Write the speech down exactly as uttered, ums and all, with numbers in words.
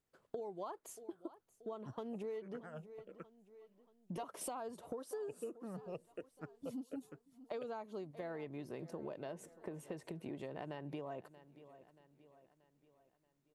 Or what? Or what? one hundred duck-sized horses? It was actually very amusing to witness because his confusion, and then be like,